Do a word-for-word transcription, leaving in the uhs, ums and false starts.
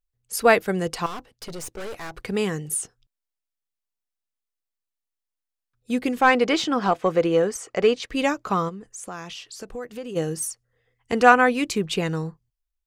Swipe from the top to display app commands. You can find additional helpful videos at h p dot com slash support videos and on our YouTube channel.